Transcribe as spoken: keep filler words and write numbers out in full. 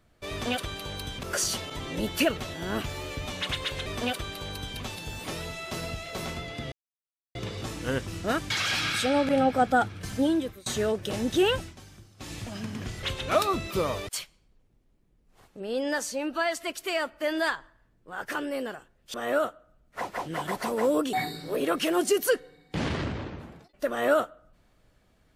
くし、見てろな。ん？忍びの方、忍術使用厳禁？おっと。みんな心配してきてやってんだ。わかんねえなら、ばよ。ナルト奥義、お色気の術ってばよ。